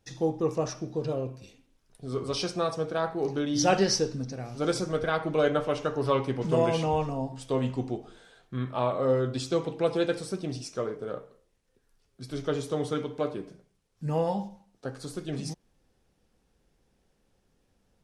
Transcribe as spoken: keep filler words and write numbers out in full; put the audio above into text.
koupil flašku kořalky. Za, za šestnáct metráků obilí? Za deset metráků. Za deset metráků byla jedna flaška kořalky potom, no, když no, no. z toho výkupu. A když jste ho podplatili, tak co jste tím získali teda? Vy jste říkal, že jste to museli podplatit. No. Tak co jste tím získali?